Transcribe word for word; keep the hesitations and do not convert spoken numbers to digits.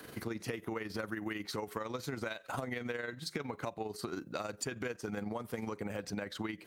weekly takeaways every week. So for our listeners that hung in there, just give them a couple uh, tidbits and then one thing looking ahead to next week.